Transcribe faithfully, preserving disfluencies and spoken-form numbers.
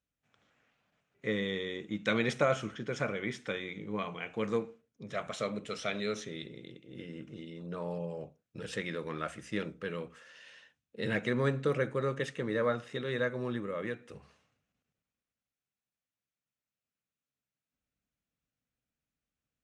Eh, y también estaba suscrito a esa revista y bueno, me acuerdo, ya han pasado muchos años y, y- y no, no he seguido con la afición, pero en aquel momento recuerdo que es que miraba al cielo y era como un libro abierto.